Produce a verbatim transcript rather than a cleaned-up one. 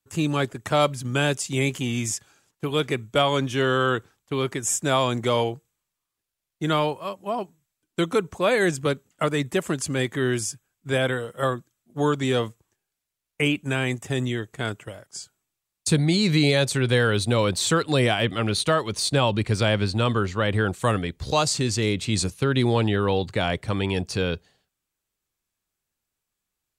team like the Cubs, Mets, Yankees to look at Bellinger, to look at Snell and go, you know, uh, well, they're good players, but are they difference makers that are, are worthy of eight, nine, ten-year contracts? To me, the answer there is no. And certainly, I, I'm going to start with Snell because I have his numbers right here in front of me. Plus his age, he's a thirty-one-year-old guy coming into